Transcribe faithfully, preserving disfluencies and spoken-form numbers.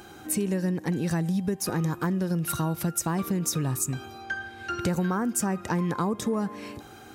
Erzählerin an ihrer Liebe zu einer anderen Frau verzweifeln zu lassen. Der Roman zeigt einen Autor,